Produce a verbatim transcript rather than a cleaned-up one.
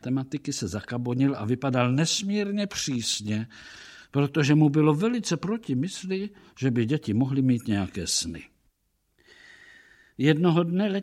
matematiky se zakabonil a vypadal nesmírně přísně, protože mu bylo velice proti mysli, že by děti mohly mít nějaké sny. Jednoho dne